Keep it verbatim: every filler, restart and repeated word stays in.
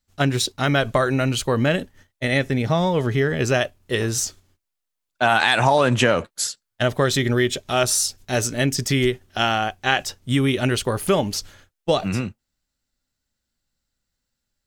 under, I'm at Barton underscore Minute, and Anthony Hall over here is at is uh, at Hall and Jokes. And of course, you can reach us as an entity uh, at U E underscore films. But mm-hmm.